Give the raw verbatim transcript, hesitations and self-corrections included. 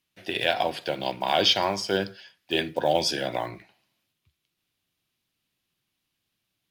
er auf der Normalschanze den Bronzerang.